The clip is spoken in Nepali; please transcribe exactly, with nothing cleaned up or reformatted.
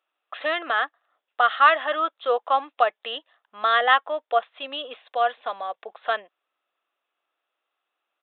क्षणमा पहाडहरू चोक्कमपट्टि मालाको पश्चिमी स्परसम्म पुग्छन्।